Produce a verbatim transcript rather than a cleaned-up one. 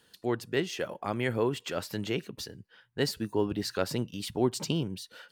Sports Biz Show. I'm your host, Justin Jacobson. This week we'll be discussing esports teams.